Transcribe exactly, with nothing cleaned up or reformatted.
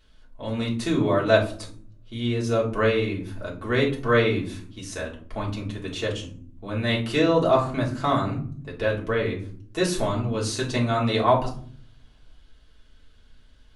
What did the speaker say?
Only two are left. He is a brave, a great brave," he said, pointing to the Chechen. When they killed Ahmet Khan, the dead brave, this one was sitting on the opposite